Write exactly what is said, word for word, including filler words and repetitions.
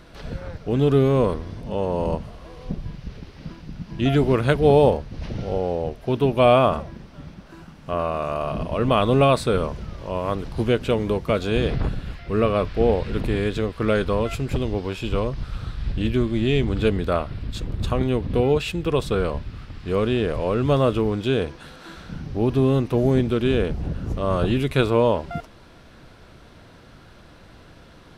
오늘은 어 이륙을 하고 어 고도가 아 얼마 안 올라갔어요. 어 한 구백 정도까지 올라갔고, 이렇게 지금 글라이더 춤추는 거 보시죠. 이륙이 문제입니다. 착륙도 힘들었어요. 열이 얼마나 좋은지 모든 동호인들이 아, 이륙해서